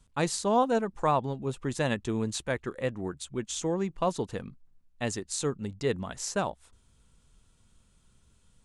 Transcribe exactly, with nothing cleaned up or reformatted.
I saw that a problem was presented to Inspector Edwards which sorely puzzled him, as it certainly did myself.